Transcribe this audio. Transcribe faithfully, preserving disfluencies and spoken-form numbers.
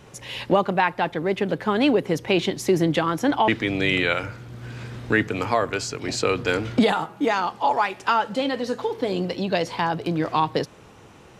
Welcome back, Doctor Richard Lacconi with his patient Susan Johnson. All Keeping the uh, reaping the harvest that we sowed then. Yeah, yeah. All right, uh, Dana. There's a cool thing that you guys have in your office.